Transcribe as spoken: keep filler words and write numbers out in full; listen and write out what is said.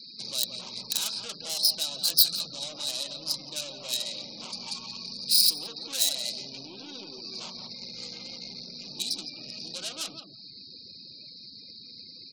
But after a ball spell took a couple of my items, no way. Shortbread, ooh. These, whatever.